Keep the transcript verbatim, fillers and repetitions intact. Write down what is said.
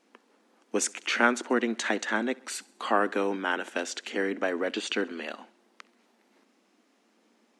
was transporting Titanic's cargo manifest carried by registered mail.